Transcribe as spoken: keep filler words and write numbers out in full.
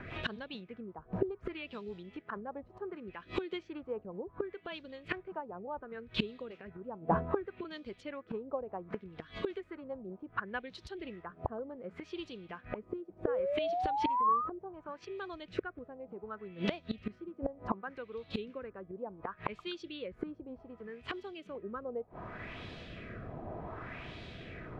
반납이 이득입니다. 플립쓰리의 경우 민팁 반납을 추천드립니다. 폴드 시리즈의 경우 폴드오는 상태가 양호하다면 개인 거래가 유리합니다. 폴드사는 대체로 개인 거래가 이득입니다. 폴드쓰리는 민팁 반납을 추천드립니다. 다음은 S 시리즈입니다. 에스 이십사, 에스 이십삼 시리즈는 삼성에서 십만 원의 추가 보상을 제공하고 있는데 이 두 시리즈는 전반적으로 개인 거래가 유리합니다. 에스 이십이, 에스 이십일 시리즈는 삼성에서 오만 원의